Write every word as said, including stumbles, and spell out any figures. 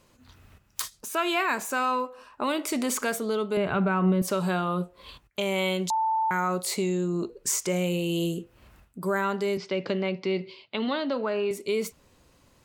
So yeah, so I wanted to discuss a little bit about mental health and how to stay grounded, stay connected. And one of the ways is